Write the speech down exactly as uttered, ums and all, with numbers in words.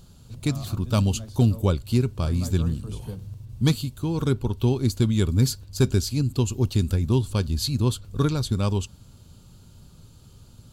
que disfrutamos con cualquier país del mundo. México reportó este viernes setecientos ochenta y dos fallecidos relacionados